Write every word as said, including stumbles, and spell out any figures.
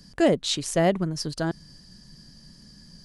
"Good," she said when this was done.